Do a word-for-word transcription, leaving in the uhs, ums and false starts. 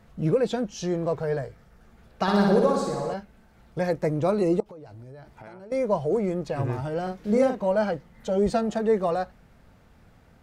如果你想轉個距離，但係好多時候咧，你係定咗你喐個人嘅啫。但係呢個好遠嚼埋去啦。呢一個咧係最新出呢個咧。